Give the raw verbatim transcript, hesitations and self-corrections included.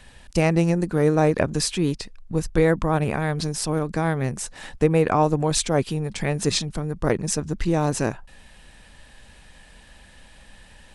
Standing in the gray light of the street, with bare brawny arms and soiled garments, they made all the more striking the transition from the brightness of the piazza.